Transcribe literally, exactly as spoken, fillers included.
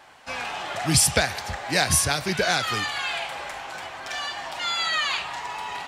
Respect. Yes, athlete to athlete.